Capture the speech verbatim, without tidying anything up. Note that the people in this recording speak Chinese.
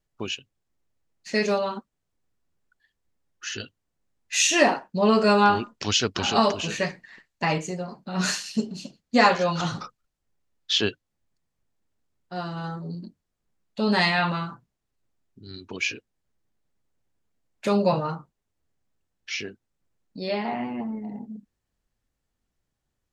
不是，非洲吗？不是，是啊，摩洛哥不，吗？不是，不是，啊哦，不是，不是，白激动啊，亚洲吗？是，嗯，东南亚吗？嗯，不是，中国吗？是。耶